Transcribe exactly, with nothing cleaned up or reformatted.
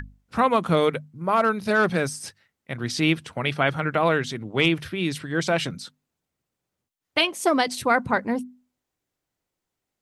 promo code Modern Therapists, and receive twenty-five hundred dollars in waived fees for your sessions. Thanks so much to our partner,